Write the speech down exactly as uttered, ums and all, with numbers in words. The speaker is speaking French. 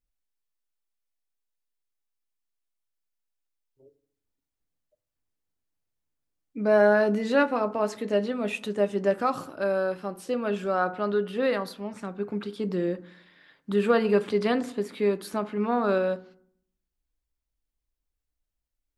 Bah, déjà, par rapport à ce que tu as dit, moi, je suis tout à fait d'accord. Heu, enfin, tu sais, moi, je joue à plein d'autres jeux et en ce moment, c'est un peu compliqué de de jouer à League of Legends parce que tout simplement, heu